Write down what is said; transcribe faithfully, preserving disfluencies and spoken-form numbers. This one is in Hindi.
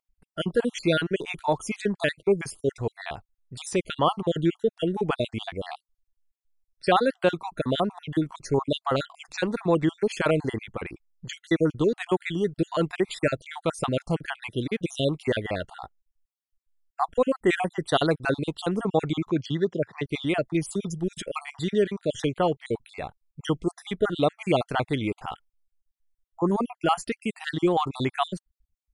अंतरिक्ष यान में एक ऑक्सीजन टैंक में विस्फोट हो गया, जिससे कमांड मॉड्यूल को पल्लू बना दिया गया। चालक दल को कमांड मॉड्यूल को छोड़ना पड़ा और चंद्र मॉड्यूल में शरण लेनी पड़ी, जो केवल दो दिनों के लिए दो अंतरिक्ष यात्रियों का समर्थन करने के लिए डिजाइन किया गया था। अपोलो तेरह के चालक दल ने चंद्र मॉड्यूल को जीवित रखने के लिए अपनी सूझबूझ और इंजीनियरिंग कौशल का उपयोग किया, जो पृथ्वी पर लंबी यात्रा के लिए था। उन्होंने प्लास्टिक की थैलियों और नलिकाओं